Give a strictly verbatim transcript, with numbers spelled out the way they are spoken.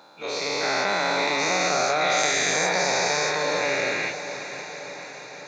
Los